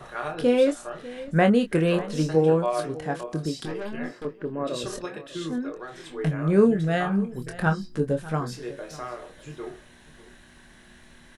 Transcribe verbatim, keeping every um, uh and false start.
case, many great rewards would have to be given for tomorrow's election, and new men would come to the front.